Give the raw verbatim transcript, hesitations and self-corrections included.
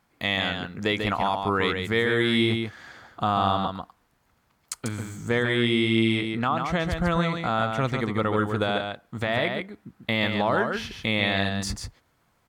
and, and they, they can, can operate very, um, very non-transparently. Uh, I'm trying to think of a better word for that. Vague and large, and